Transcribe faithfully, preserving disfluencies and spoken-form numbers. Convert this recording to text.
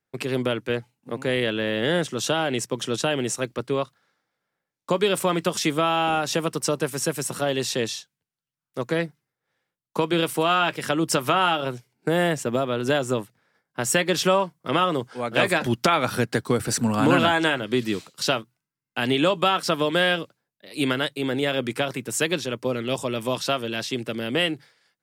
מכירים בעל פה, אוקיי, על שלושה, אני אספוג שלושה, אם אני אשחק פתוח. קובי רפואה מתוך שבעה, שבע תוצאות אפס אפס, אחראי לשש. אוקיי? קובי רפואה כחלוץ עבר, אה, סבבה, זה עזוב. הסגל שלו, אמרנו, הוא אגב רגע, פוטר אחרי תיקו אפס מול רעננה. מול רעננה, בדיוק. עכשיו, אני לא בא עכשיו ואומר, אם אני, אם אני הרי ביקרתי את הסגל של הפועל, אני לא יכול לבוא עכשיו ולהאשים את המאמן,